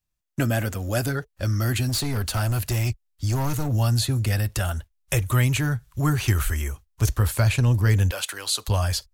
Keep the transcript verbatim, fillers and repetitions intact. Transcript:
No matter the weather, emergency, or time of day, you're the ones who get it done. At Grainger, we're here for you with professional-grade industrial supplies.